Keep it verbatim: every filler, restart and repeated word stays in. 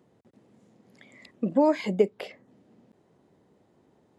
بوحدك.